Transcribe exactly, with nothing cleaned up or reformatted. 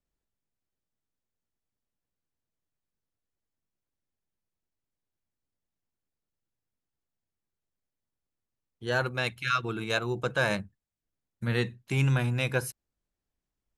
यार मैं क्या बोलूं यार, वो पता है मेरे तीन महीने का